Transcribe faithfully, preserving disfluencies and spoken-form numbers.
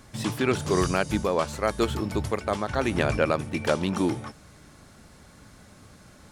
Si virus corona di bawah seratus untuk pertama kalinya dalam tiga minggu.